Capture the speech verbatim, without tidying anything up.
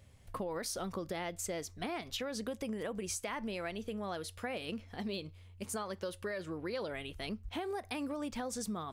Of course, Uncle Dad says, man, sure is a good thing that nobody stabbed me or anything while I was praying. I mean, it's not like those prayers were real or anything. Hamlet angrily tells his mom,